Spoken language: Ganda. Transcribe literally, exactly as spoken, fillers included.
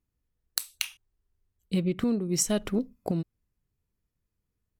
ebitundu bisatu ku